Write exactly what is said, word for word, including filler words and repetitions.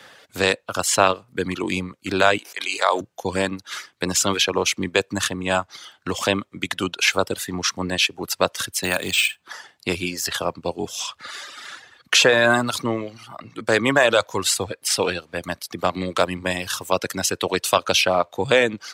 ורס"ר במילואים אילי אליהו כהן, בן עשרים ושלוש מבית נחמיה, לוחם בגדוד שבעת אלפים ושמונה שבעוצבת חצי האש, יהי זכרם ברוך. כשאנחנו, בימים האלה הכל סוער באמת, דיברנו גם עם חברת הכנסת אורית פרקש הכהן,